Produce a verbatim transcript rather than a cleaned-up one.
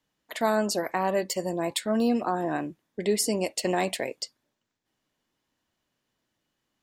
Electrons are added to the nitronium ion, reducing it to nitrate.